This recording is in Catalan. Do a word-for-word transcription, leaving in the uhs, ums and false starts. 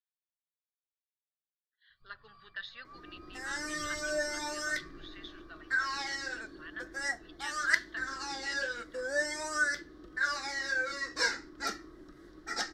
La computació cognitiva és la simulació dels processos de la intel·ligència humana mitjançant tecnologia digital.